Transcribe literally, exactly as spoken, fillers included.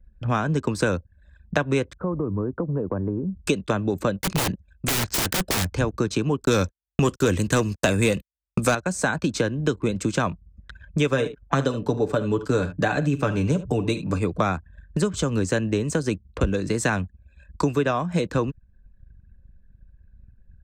hóa nơi công sở, đặc biệt khâu đổi mới công nghệ quản lý, kiện toàn bộ phận tiếp nhận và trả kết quả theo cơ chế một cửa, một cửa liên thông tại huyện và các xã thị trấn được huyện chú trọng. Như vậy, hoạt động của bộ phận một cửa đã đi vào nền nếp ổn định và hiệu quả, giúp cho người dân đến giao dịch thuận lợi dễ dàng. Cùng với đó, hệ thống